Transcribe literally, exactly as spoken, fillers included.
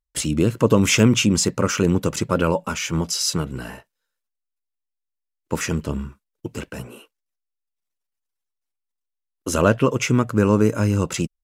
Příběh potom všem, čím si prošli, mu to připadalo až moc snadné. Po všem tom utrpení. Zalétl očima k Willovi a jeho přítelům.